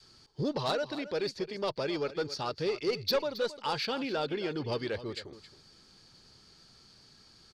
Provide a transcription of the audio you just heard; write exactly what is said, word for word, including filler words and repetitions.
હું ભારતની પરિસ્થિતિમાં પરિવર્તન સાથે એક જબરદસ્ત આશાની લાગણી અનુભવી રહ્યો છું.